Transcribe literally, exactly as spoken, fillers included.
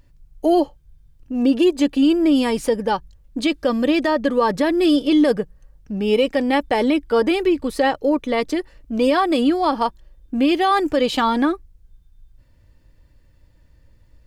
ओह्, मिगी जकीन नेईं आई सकदा जे कमरे दा दरोआजा नेईं हिल्लग! मेरे कन्नै पैह्लें कदें बी कुसै होटलै च नेहा नेईं होआ हा। में र्हान परेशान आं।